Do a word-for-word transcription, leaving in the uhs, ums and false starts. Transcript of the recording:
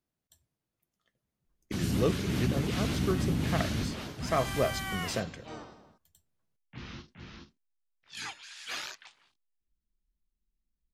It is located on the outskirts of Paris, southwest from the center.